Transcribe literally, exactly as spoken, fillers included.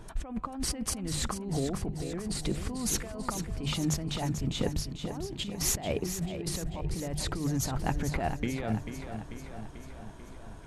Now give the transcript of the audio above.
From concerts in a school hall for parents to full-scale competitions and championships, what would you say is so popular at schools in South Africa?